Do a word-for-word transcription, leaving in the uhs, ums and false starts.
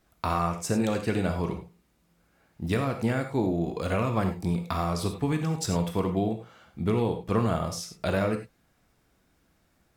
a ceny letěly nahoru. Dělat nějakou relevantní a zodpovědnou cenotvorbu bylo pro nás realitní